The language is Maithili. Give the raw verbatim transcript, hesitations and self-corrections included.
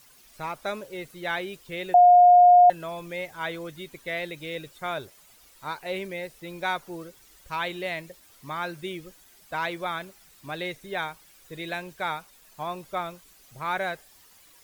सातम एशियाइ खेल दू हजार नओमे आयोजित कयल गेल छल आ एहिमे Singapore, Thailand, Maldives, Taiwan, Malaysia, Sri Lanka, Hong Kong, Bharat